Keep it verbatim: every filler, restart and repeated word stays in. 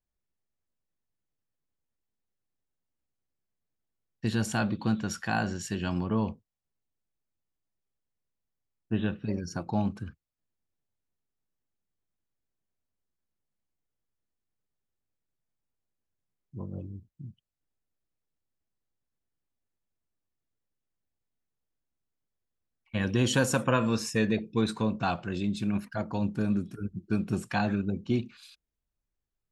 Você já sabe quantas casas você já morou? Você já fez essa conta? Olha. É, eu deixo essa para você depois contar, para a gente não ficar contando tanto- tantas casas aqui.